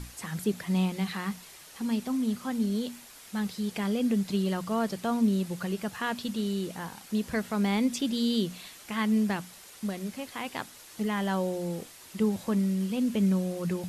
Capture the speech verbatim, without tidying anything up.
สามสิบคะแนนนะคะทำไมต้องมีข้อนี้บางทีการเล่นดนตรีเราก็จะต้องมีบุคลิกภาพที่ดีมี performance ที่ดีการแบบเหมือนคล้ายๆกับเวลาเราดูคนเล่นเปียโนดู